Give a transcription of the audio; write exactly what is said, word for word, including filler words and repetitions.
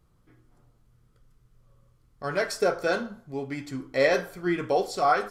Our next step then will be to add three to both sides.